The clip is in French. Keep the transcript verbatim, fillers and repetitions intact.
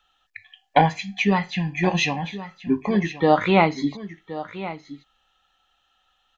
En situation d'urgence, le conducteur réagit.